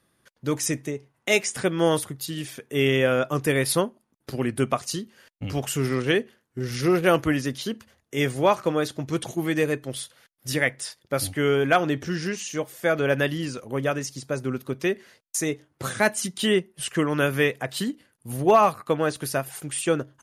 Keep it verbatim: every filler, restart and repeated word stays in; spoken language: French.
Donc c'était extrêmement instructif et euh, intéressant pour les deux parties, mmh. pour se jauger, jauger un peu les équipes et voir comment est-ce qu'on peut trouver des réponses directes. Parce mmh. que là, on n'est plus juste sur faire de l'analyse, regarder ce qui se passe de l'autre côté, c'est pratiquer ce que l'on avait acquis, voir comment est-ce que ça fonctionne